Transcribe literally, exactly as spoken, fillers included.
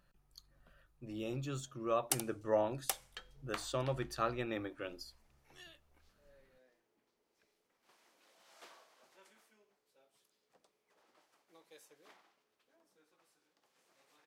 The Angels grew up in the Bronx, the son of Italian immigrants.